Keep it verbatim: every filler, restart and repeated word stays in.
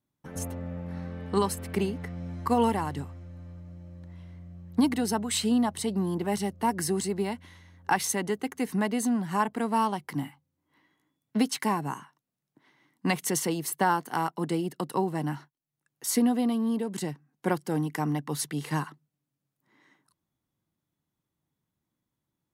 Lost Creek, Colorado. Někdo zabuší na přední dveře tak zuřivě, až se detektiv Madison Harperová lekne. Vyčkává. Nechce se jí vstát a odejít od Owena. Synovi není dobře, proto nikam nepospíchá.